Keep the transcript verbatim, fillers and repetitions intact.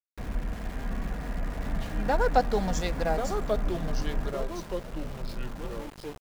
Давай потом уже играть. Давай потом уже играть. Давай потом уже играть.